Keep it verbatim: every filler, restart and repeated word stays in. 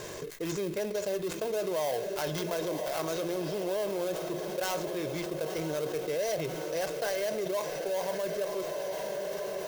Eles entendem que essa redução gradual, ali mais ou, há mais ou menos um ano antes do prazo previsto para terminar o P T R, essa é a melhor forma de aproximar